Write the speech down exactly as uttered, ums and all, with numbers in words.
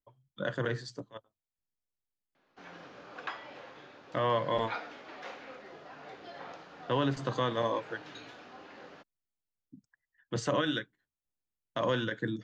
في الاخر رئيس استقال. اه اه. هو اللي استقال، اه آه، فاكر. بس هقول لك هقول لك اللي